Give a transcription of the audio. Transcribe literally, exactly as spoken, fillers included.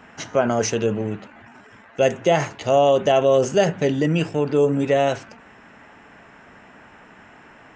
بنا شده بود و ده تا دوازده پله میخورد و میرفت